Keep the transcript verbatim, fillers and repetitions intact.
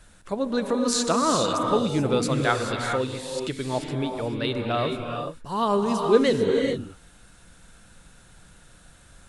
Probably from the stars. The whole universe undoubtedly saw you skipping off to meet your lady love. Ah, these women!